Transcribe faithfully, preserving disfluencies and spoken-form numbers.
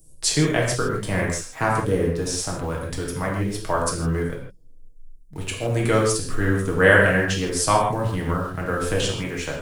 Two expert mechanics have a day to disassemble it into its minutest parts and remove it, which only goes to prove the rare energy of sophomore humor under efficient leadership.